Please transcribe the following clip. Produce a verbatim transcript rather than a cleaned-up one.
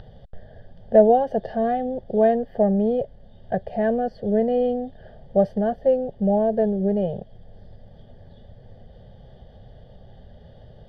There was a time when for me a Camus winning was nothing more than winning.